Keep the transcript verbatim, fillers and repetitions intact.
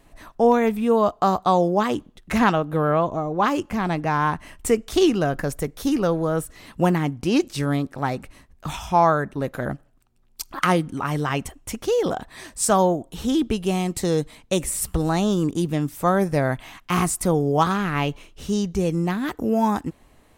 Or if you're a, a white kind of girl or a white kind of guy, tequila, because tequila was when I did drink like hard liquor. I, I liked tequila. So he began to explain even further as to why he did not want